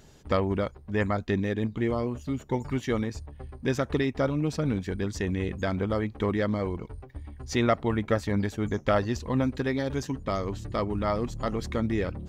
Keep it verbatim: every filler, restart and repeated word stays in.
de mantener en privado sus conclusiones, desacreditaron los anuncios del C N E dando la victoria a Maduro, sin la publicación de sus detalles o la entrega de resultados tabulados a los candidatos.